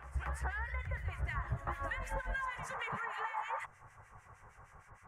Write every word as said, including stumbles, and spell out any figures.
Return of the victor. Make some noise to me, Bridley.